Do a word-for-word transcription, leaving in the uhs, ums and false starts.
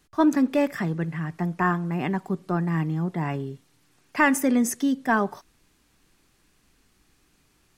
พร้อมทั้งแก้ไขปัญหาต่างๆในอนาคตต่อหน้าแนวใดท่านเซเลนสกี้กล่าว